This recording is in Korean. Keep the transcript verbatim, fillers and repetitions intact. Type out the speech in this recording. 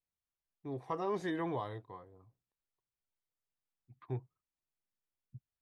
뭐 화장실 이런 거 아닐 거 아니야.